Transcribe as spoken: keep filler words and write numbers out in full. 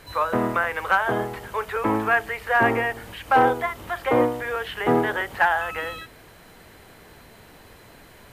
Folgt meinem Rat und tut, was ich sage. Spart etwas Geld für schlechtere Tage.